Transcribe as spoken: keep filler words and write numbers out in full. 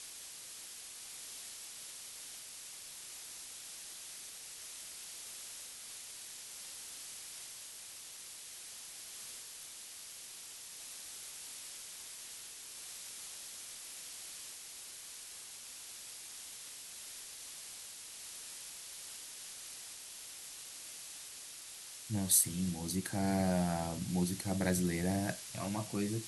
Não, sim, música, música brasileira é uma coisa